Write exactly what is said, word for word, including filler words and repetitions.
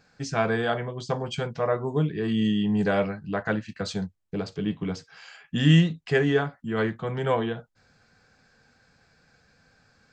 Revisar, eh, a mí me gusta mucho entrar a Google y, y mirar la calificación de las películas. Y qué día iba a ir con mi novia